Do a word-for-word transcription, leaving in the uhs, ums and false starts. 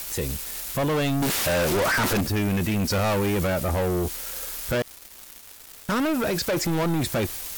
Following uh, what happened to Nadine Zahawi about the whole thing, kind of expecting one newspaper